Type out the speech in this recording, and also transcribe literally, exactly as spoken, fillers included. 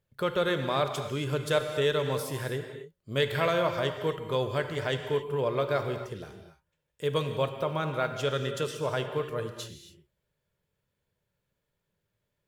ନିକଟରେ ମାର୍ଚ୍ଚ ଦୁଇ ହଜାର ତେର ମସିହାରେ ମେଘାଳୟ ହାଇକୋର୍ଟ ଗୌହାଟୀ ହାଇକୋର୍ଟରୁ ଅଲଗା ହୋଇଥିଲା ଏବଂ ବର୍ତ୍ତମାନ ରାଜ୍ୟର ନିଜସ୍ୱ ହାଇକୋର୍ଟ ରହିଛି ।